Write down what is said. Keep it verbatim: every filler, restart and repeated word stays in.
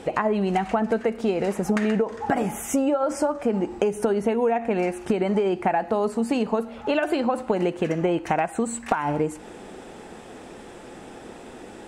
Adivina cuánto te quiero. Este es un libro precioso que estoy segura que les quieren dedicar a todos sus hijos y los hijos pues le quieren dedicar a sus padres.